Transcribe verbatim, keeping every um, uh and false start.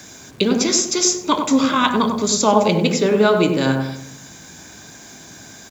You know, just just not too hard, not too soft, and mix very well with the